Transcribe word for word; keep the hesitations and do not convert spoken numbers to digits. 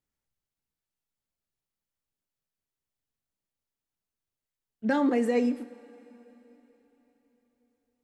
Não, mas aí